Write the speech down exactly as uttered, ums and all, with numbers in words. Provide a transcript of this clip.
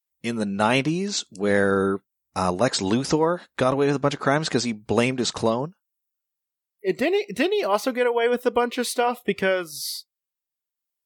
in the nineties where uh, Lex Luthor got away with a bunch of crimes because he blamed his clone? It, didn't, he, didn't he also get away with a bunch of stuff because